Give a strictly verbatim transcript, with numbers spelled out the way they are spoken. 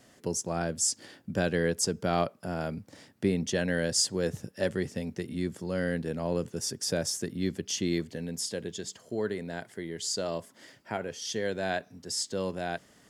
people's lives better. It's about um, being generous with everything that you've learned and all of the success that you've achieved. And instead of just hoarding that for yourself, how to share that and distill that